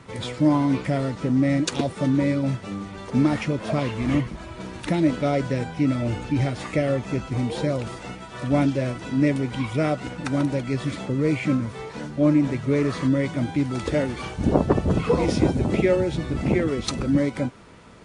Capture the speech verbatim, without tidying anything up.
a strong character man, alpha male, macho type, you know, kind of guy that, you know, he has character to himself, one that never gives up, one that gets inspiration of owning the greatest American Pit Bull Terrier. This is the purest of the purest of the American